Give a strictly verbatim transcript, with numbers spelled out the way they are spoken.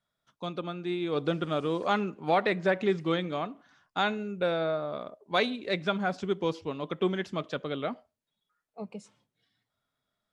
కొంతమంది వద్దంటున్నారు. And what exactly is going on and why exam has to be postpone? ఒక two minutes మాకు చెప్పగలరా? Okay sir.